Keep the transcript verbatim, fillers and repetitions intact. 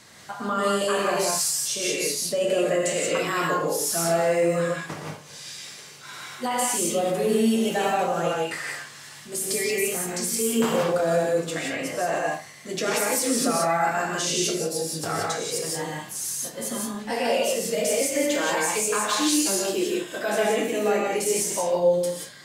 My Adidas shoes, they go there too. I have so let's see, do I really live out like mysterious fantasy or go with trainers? But the dress is from Zara and the shoes are also from Zara too, so let's put this on. Okay, so this is the dress. It's actually so cute because I really feel like this is old